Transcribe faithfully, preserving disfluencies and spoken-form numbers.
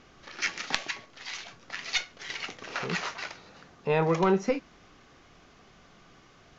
Okay. And we're going to take